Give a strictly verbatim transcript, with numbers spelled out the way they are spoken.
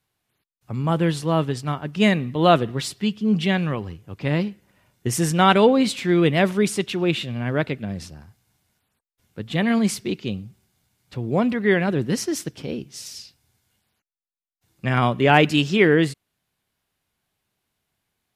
A mother's love is not, again, beloved, we're speaking generally, okay? This is not always true in every situation, and I recognize that. But generally speaking, to one degree or another, this is the case. Now, the idea here is